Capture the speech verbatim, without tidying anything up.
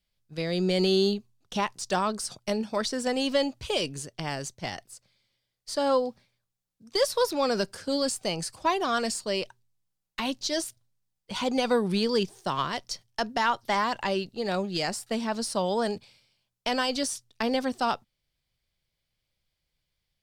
very many cats, dogs, and horses, and even pigs as pets. So this was one of the coolest things. Quite honestly, I just had never really thought about that. I, you know, yes, they have a soul, and and I just, I never thought